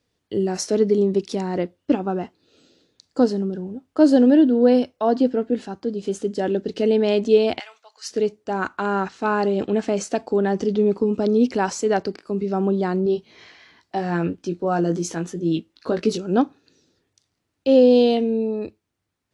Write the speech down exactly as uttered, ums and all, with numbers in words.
la storia dell'invecchiare, però vabbè. Cosa numero uno. Cosa numero due, odio proprio il fatto di festeggiarlo, perché alle medie ero un po' costretta a fare una festa con altri due miei compagni di classe, dato che compivamo gli anni eh, tipo alla distanza di qualche giorno. E